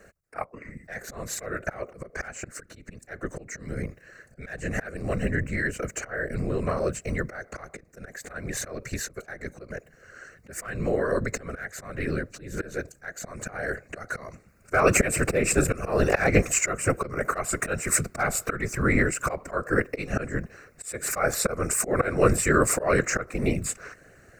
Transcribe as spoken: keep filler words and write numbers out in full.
Exxon started out of a passion for keeping agriculture moving. Imagine having one hundred years of tire and wheel knowledge in your back pocket the next time you sell a piece of ag equipment. To find more or become an Axon dealer, please visit axon tire dot com. Valley Transportation has been hauling ag and construction equipment across the country for the past thirty-three years. Call Parker at eight hundred, six five seven, four nine one zero for all your trucking needs.